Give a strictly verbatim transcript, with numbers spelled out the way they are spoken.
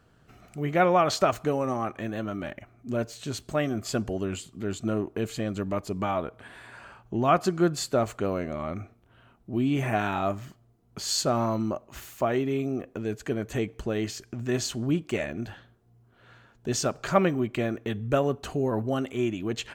we got a lot of stuff going on in M M A. That's just plain and simple. There's there's no ifs, ands, or buts about it. Lots of good stuff going on. We have some fighting that's going to take place this weekend, this upcoming weekend at Bellator one eighty, which